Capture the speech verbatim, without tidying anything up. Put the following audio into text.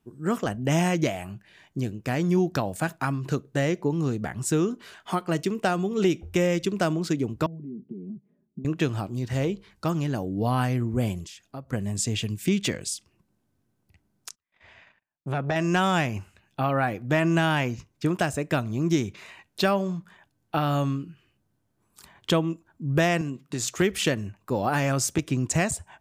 rất là đa dạng những cái nhu cầu phát âm thực tế của người bản xứ, hoặc là chúng ta muốn liệt kê, chúng ta muốn sử dụng câu điều kiện. Những trường hợp như thế có nghĩa là wide range of pronunciation features. Và band nine, alright, band nine chúng ta sẽ cần những gì? Trong um, trong band description của ai eo Speaking Test,